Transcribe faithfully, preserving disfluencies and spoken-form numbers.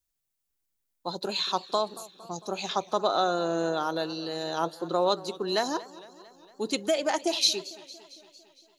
وهتروحي حاطاه وهتروحي حاطاه بقى على ال- على الخضروات دي كلها، وتبدأي بقى تحشي.